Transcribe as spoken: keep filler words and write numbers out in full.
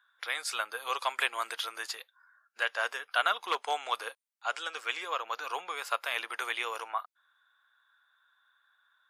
ட்ரெயின்ஸ்லேருந்து ஒரு கம்ப்ளைண்ட் வந்துட்டு இருந்துச்சு. தட் அது டனலுக்குள்ளே போகும்போது அதுலேருந்து வெளியே வரும்போது ரொம்பவே சத்தம் எழுப்பிட்டு வெளியே வருமா.